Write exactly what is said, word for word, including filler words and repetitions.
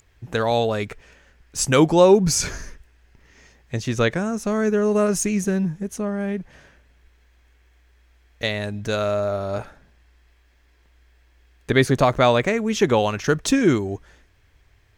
they're all like snow globes. And she's like, oh, sorry, they're a little out of season. It's all right. And uh, they basically talk about like, hey, we should go on a trip too.